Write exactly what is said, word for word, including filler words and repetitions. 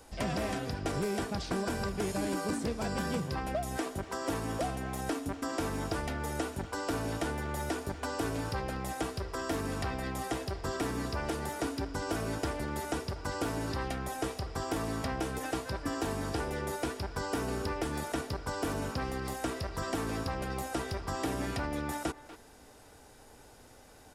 É, ei, cachorra primeira e você vai pedir.